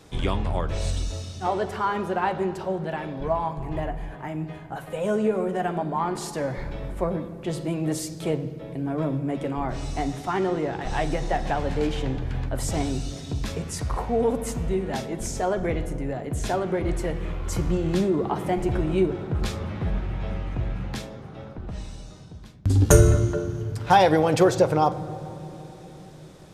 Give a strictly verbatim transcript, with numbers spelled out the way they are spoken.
young artist. All the times that I've been told that I'm wrong and that I'm a failure or that I'm a monster for just being this kid in my room making art. And finally, I, I get that validation of saying, it's cool to do that. It's celebrated to do that. It's celebrated to, to be you, authentically you. Hi everyone, George Stephanopoulos.